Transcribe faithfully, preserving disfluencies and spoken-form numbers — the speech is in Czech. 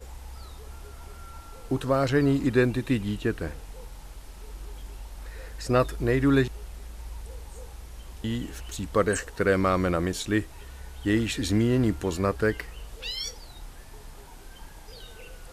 Utváření identity dítěte. Snad nejdůležitější v případech, které máme na mysli, je již zmíněný poznatek,